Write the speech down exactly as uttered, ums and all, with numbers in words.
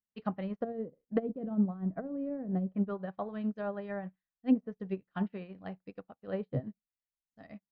companies, so they get online earlier and they can build their followings earlier. And I think it's just a bigger country, like bigger population. So